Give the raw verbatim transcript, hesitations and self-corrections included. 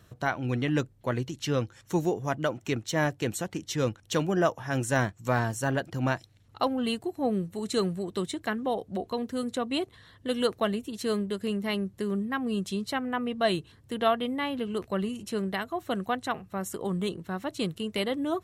tạo nguồn nhân lực, quản lý thị trường, phục vụ hoạt động kiểm tra, kiểm soát thị trường, chống buôn lậu, hàng giả và gian lận thương mại. Ông Lý Quốc Hùng, vụ trưởng vụ tổ chức cán bộ, Bộ Công Thương cho biết, lực lượng quản lý thị trường được hình thành từ năm một nghìn chín trăm năm mươi bảy. Từ đó đến nay, lực lượng quản lý thị trường đã góp phần quan trọng vào sự ổn định và phát triển kinh tế đất nước,